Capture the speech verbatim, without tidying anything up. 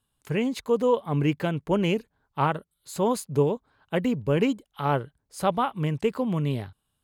French ᱠᱚᱫᱚ American ᱯᱚᱱᱤᱨ ᱟᱨ sauce ᱫᱚ ᱟᱹᱰᱤ ᱵᱟᱹᱲᱤᱡ ᱟᱨ ᱥᱟᱵᱟᱜ ᱢᱮᱱᱛᱮ ᱠᱚ ᱢᱚᱱᱮᱭᱟ ᱾